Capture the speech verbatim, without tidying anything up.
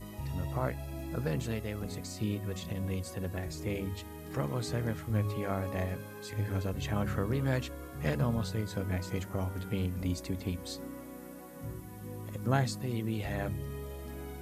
them apart. Eventually they would succeed, which then leads to the backstage promo segment from F T R that basically calls out the challenge for a rematch and almost leads to a backstage brawl between these two teams. And lastly, we have